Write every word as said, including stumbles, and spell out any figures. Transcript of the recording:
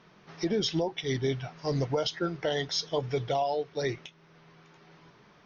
It is located on the western banks of the Dal Lake.